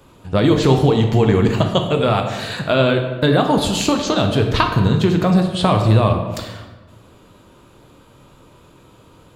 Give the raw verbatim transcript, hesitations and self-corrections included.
对吧？又收获一波流量，对吧？呃呃，然后说说两句，他可能就是刚才沙老师提到了。